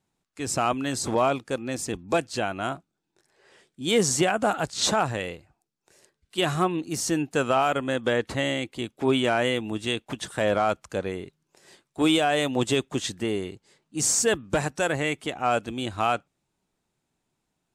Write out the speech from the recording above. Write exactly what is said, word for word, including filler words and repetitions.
के सामने सवाल करने से बच जाना, ये ज़्यादा अच्छा है कि हम इस इंतज़ार में बैठें कि कोई आए मुझे कुछ खैरात करे, कोई आए मुझे कुछ दे। इससे बेहतर है कि आदमी हाथ